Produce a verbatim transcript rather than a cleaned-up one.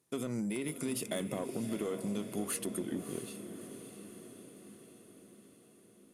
waren lediglich ein paar unbedeutende Bruchstücke übrig.